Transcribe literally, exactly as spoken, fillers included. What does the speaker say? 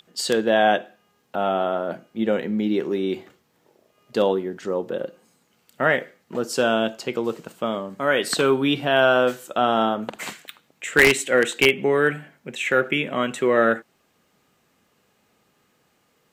so that uh, you don't immediately dull your drill bit. All right, let's uh, take a look at the phone. All right, so we have um, traced our skateboard with Sharpie onto our